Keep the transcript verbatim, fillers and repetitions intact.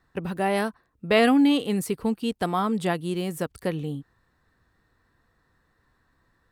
بھگایا بیروں نے ان سکھوں کی تمام جاگیریں ضبط کر لیں ۔